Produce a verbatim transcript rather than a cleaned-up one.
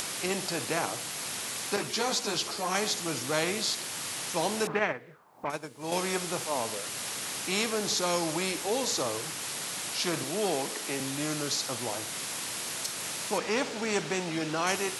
into death, that just as Christ was raised from the dead by the glory of the Father, even so we also should walk in newness of life. For if we have been united